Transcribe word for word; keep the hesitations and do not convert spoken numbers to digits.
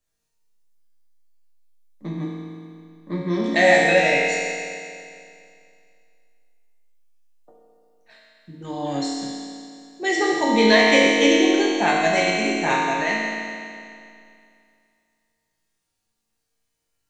Uhum. Uhum. É, Gretchen. Nossa. Mas vamos combinar que ele, ele não cantava, né? Ele gritava, né?